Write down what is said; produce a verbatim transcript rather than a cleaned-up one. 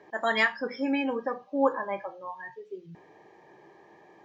แต่ตอนนี้คือพี่ไม่รู้จะพูดอะไรกับน้องแล้วจริงๆ